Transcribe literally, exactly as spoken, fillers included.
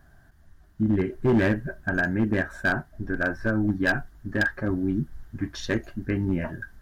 Il est élève à la médersa de la zaouïa d'Erkaoui du cheikh Beniel.